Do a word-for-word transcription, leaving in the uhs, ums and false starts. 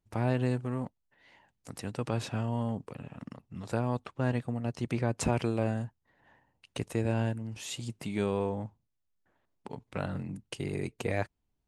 Padre, bro, ¿a ti no te ha pasado, bueno, no, no te ha dado tu padre como la típica charla que te da en un sitio, o en plan, que, que, ha-